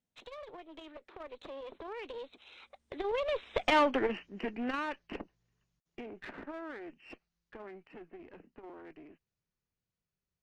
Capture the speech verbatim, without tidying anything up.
still it wouldn't be reported to the authorities. The Winnis elders did not encourage going to the authorities.